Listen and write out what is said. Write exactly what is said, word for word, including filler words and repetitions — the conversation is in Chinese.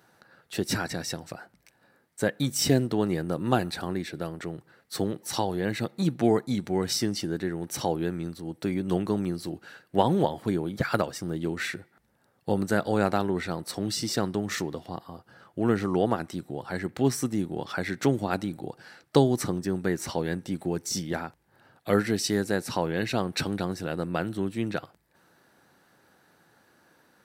却恰恰相反，在一千多年的漫长历史当中，从草原上一波一波兴起的这种草原民族，对于农耕民族往往会有压倒性的优势。我们在欧亚大陆上从西向东数的话啊，无论是罗马帝国还是波斯帝国还是中华帝国，都曾经被草原帝国挤压。而这些在草原上成长起来的蛮族军长，